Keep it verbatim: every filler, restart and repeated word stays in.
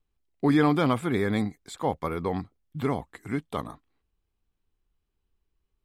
och genom denna förening skapade de drakryttarna.